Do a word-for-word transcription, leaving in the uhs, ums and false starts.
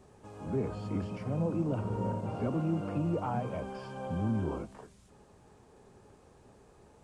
This is Channel eleven, W P I X, New York.